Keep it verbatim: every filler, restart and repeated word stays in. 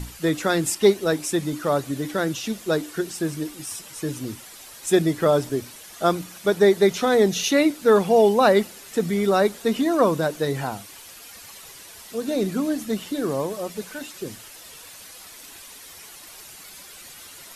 they try and skate like Sidney Crosby. They try and shoot like Sidney, Sidney, Sidney Crosby. Um, but they, they try and shape their whole life to be like the hero that they have. Well, again, who is the hero of the Christian?